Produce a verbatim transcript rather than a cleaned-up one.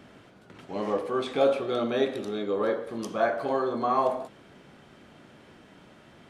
One of our first cuts we're going to make is we're going to go right from the back corner of the mouth